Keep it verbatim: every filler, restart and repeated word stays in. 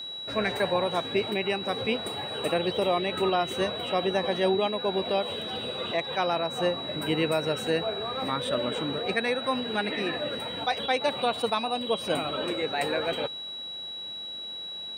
এখন একটা বড় থাপ্পি, মিডিয়াম থাপ্পি, এটার ভিতরে অনেকগুলো আছে, সবই দেখা যায় উড়ানো কবুতর, এক কালার আছে, গিরিবাজ আছে, মাশাআল্লাহ সুন্দর। এখানে এরকম মানে কি পাইকার তো আসছে, দামাদামি করছেন?